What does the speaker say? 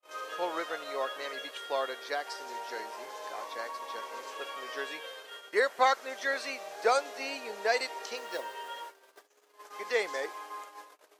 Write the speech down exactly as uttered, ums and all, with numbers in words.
Fall River, New York, Miami Beach, Florida, Jackson, New Jersey. God, Jackson, checking in. Clifton, New Jersey. Deer Park, New Jersey, Dundee, United Kingdom. Good day, mate.